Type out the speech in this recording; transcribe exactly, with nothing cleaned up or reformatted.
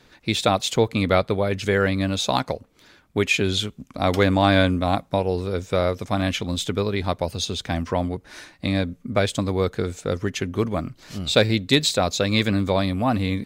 he starts talking about the wage varying in a cycle, which is uh, where my own model of uh, the financial instability hypothesis came from, uh, based on the work of, of Richard Goodwin. Mm. So he did start saying, even in volume one, he